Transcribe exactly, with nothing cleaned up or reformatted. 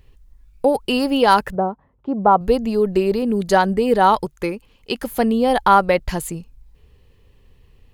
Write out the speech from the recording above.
ਉਹ ਇਹ ਵੀ ਆਖਦਾ ਕੀ ਬਾਬੇ ਦਿਓ ਡੇਰੇ ਨੂੰ ਜਾਂਦੇ ਰਾਹ ਉਤੇ ਇਕ ਫਨੀਅਰ ਆ ਬੈਠਾ ਸੀ.